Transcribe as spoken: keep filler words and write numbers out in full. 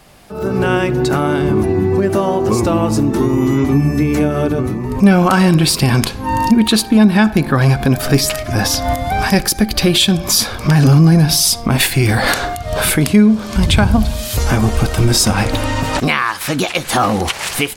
The night time with all the stars and boom, boom, de-da, boom. No, I understand. You would just be unhappy growing up in a place like this. My expectations, my loneliness, my fear. For you, my child, I will put them aside. Nah, forget it all. Fifty